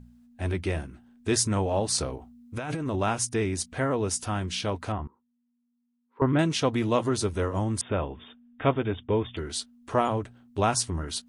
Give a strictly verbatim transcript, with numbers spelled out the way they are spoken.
And again, this know also, that in the last days perilous times shall come. For men shall be lovers of their own selves, covetous boasters, proud, blasphemers,